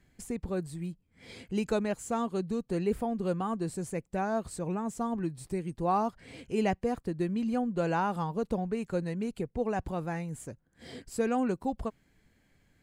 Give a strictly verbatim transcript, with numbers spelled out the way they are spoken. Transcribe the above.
ses produits. Les commerçants redoutent l'effondrement de ce secteur sur l'ensemble du territoire et la perte de millions de dollars en retombées économiques pour la province. Selon le copropriétaire